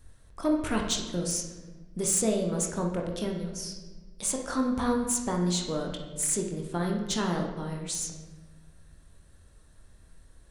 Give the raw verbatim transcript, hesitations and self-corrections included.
Comprachicos, the same as comprapequeños, is a compound Spanish word signifying child buyers.